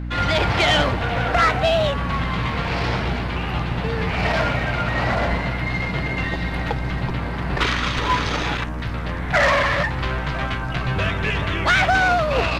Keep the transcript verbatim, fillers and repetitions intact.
Let's go! Rocky! Wahoo!